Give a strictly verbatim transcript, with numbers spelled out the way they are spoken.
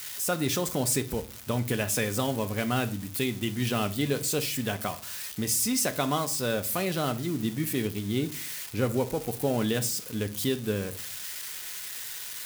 Ça, des choses qu'on ne sait pas. Donc, que la saison va vraiment débuter début janvier, là, ça, je suis d'accord. Mais si ça commence euh, fin janvier ou début février, je ne vois pas pourquoi on laisse le kid... Euh,